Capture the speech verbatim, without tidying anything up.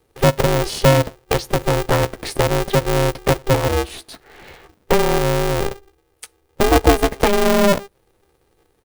para preencher esta vontade que está dentro de mim de partilhar isto. Um, uma coisa que tenho